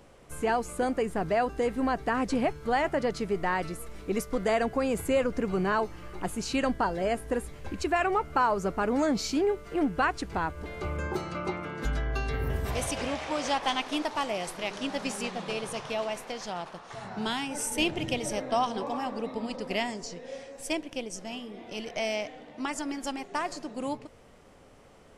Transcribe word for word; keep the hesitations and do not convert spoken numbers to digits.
O Santa Isabel teve uma tarde repleta de atividades. Eles puderam conhecer o tribunal, assistiram palestras e tiveram uma pausa para um lanchinho e um bate-papo. Esse grupo já está na quinta palestra, é a quinta visita deles aqui ao S T J. Mas sempre que eles retornam, como é um grupo muito grande, sempre que eles vêm, ele, é, mais ou menos a metade do grupo